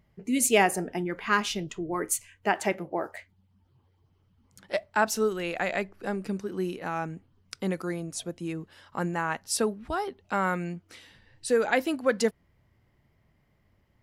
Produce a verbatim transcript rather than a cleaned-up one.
enthusiasm and your passion towards that type of work. Absolutely. I, I, I'm completely um, in agreement with you on that. So what, um, so I think what different